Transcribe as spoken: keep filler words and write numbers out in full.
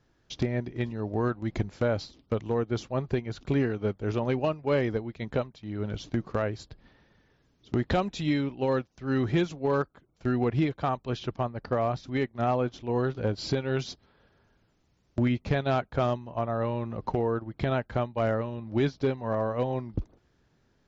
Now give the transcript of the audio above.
stand in your word we confess. But Lord, this one thing is clear, that there's only one way that we can come to you, and it's through Christ. So we come to you, Lord, through his work, through what he accomplished upon the cross. We acknowledge, Lord, as sinners, we cannot come on our own accord. We cannot come by our own wisdom or our own